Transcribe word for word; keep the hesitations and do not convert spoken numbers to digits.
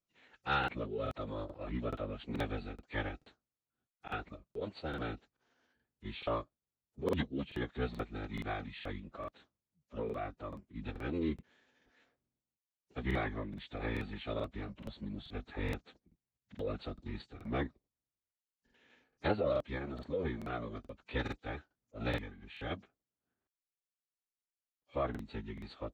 átlagoltam a, a hivatalos nevezett keret átlag pontszámát, és a mondjuk úgy, hogy a közvetlen riválisainkat próbáltam ide venni. A világranglista helyezés alapján plusz-minusz öt helyet, nyolcat néztem meg. Ez alapján a szlovén válogatott kerete a legerősebb, harmincegy egész hat